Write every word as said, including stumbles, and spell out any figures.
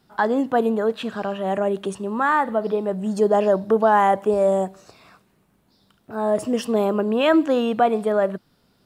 Один парень очень хорошие ролики снимает, во время видео даже бывают э, э, смешные моменты, и парень делает